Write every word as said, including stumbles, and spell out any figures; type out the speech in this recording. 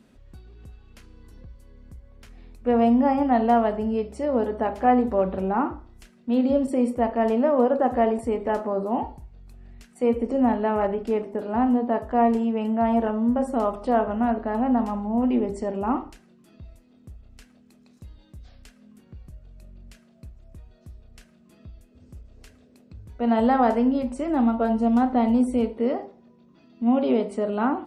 இப்போ வெங்காயம் நல்லா வதங்கிடுச்சு. ஒரு தக்காளி போட்டுடலாம். மீடியம் சைஸ் தக்காளியில் ஒரு தக்காளி சேர்த்தா போதும். சேர்த்துட்டு நல்லா வதக்கி எடுத்துடலாம். இந்த தக்காளி வெங்காயம் ரொம்ப சாஃப்டாக ஆகணும், அதுக்காக நம்ம மூடி வச்சிடலாம். இப்போ நல்லா வதங்கிடுச்சு. நம்ம கொஞ்சமாக தண்ணி சேர்த்து மூடி வச்சிடலாம்.